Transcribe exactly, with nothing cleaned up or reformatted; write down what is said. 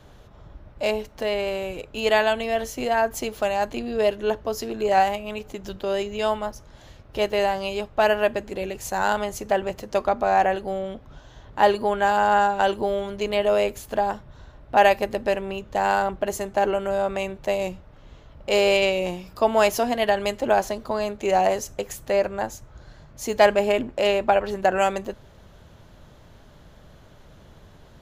este, ir a la universidad. Si fue negativo, y ver las posibilidades en el Instituto de Idiomas que te dan ellos para repetir el examen, si tal vez te toca pagar algún alguna algún dinero extra para que te permitan presentarlo nuevamente, eh, como eso generalmente lo hacen con entidades externas, si tal vez el, eh, para presentarlo nuevamente